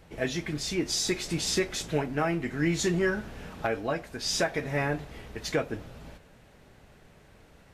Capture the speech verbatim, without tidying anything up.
As you can see, it's sixty-six point nine degrees in here. I like the second hand. It's got the